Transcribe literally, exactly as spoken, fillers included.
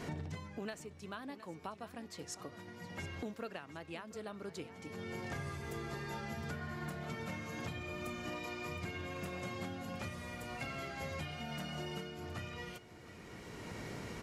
Una settimana con Papa Francesco. Un programma di Angela Ambrogetti.